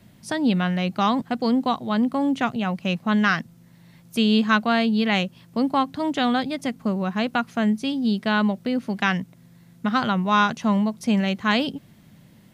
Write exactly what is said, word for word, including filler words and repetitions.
新移民嚟講喺本國揾工作尤其困難。自夏季以嚟，本國通脹率一直徘徊喺百分之二嘅目標附近。馬克林話：從目前嚟睇，